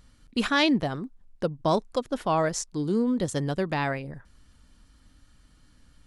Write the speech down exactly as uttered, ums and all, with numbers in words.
Behind them, the bulk of the forest loomed as another barrier.